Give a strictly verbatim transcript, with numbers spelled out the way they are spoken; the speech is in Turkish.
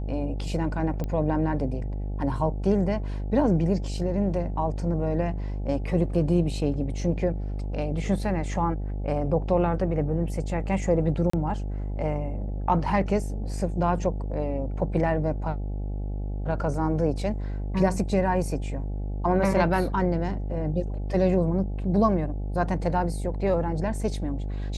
e, kişiden kaynaklı problemler de değil. Hani halk değil de biraz bilir kişilerin de altını böyle e, körüklediği bir şey gibi. Çünkü e, düşünsene şu an e, doktorlarda bile bölüm seçerken şöyle bir durum var. E, herkes sırf daha çok e, popüler ve para kazandığı için plastik cerrahi seçiyor. Ama mesela evet. ben anneme e, bir optoloji uzmanı bulamıyorum. Zaten tedavisi yok diye öğrenciler seçmiyormuş.